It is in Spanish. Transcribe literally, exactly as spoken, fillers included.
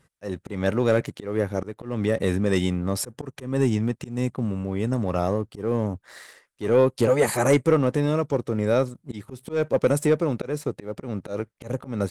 El primer lugar al que quiero viajar de Colombia es Medellín. No sé por qué Medellín me tiene como muy enamorado. Quiero, quiero, quiero viajar ahí, pero no he tenido la oportunidad. Y justo apenas te iba a preguntar eso, te iba a preguntar qué recomendaciones